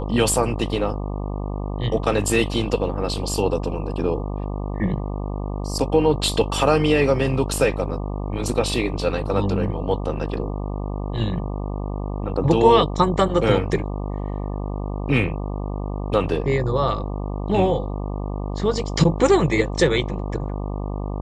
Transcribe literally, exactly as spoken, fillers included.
予算的なうん。お金、税金とかの話もそうだと思うんだけど、うん。そこのちょっと絡み合いがめんどくさいかな、難しいんじゃないかなってのは今思ったんだけど、うん。なんか僕はど簡単だう、うん、と思ってる。うん、なんで、っていうのは、うん。もう、正直トップダウンでやっちゃえばいいと思ってる。